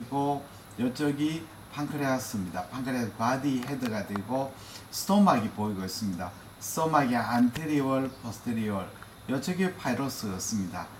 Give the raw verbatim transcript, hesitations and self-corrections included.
그리고 이쪽이 판크레아스입니다. 판크레아스 바디 헤드가 되고 스토막이 보이고 있습니다. 스토막이 안테리얼, 포스테리얼. 이쪽이 파이로스였습니다.